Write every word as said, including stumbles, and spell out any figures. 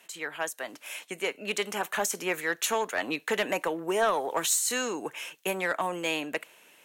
to your husband. You, you didn't have custody of your children. You couldn't make a will or sue in your own name. But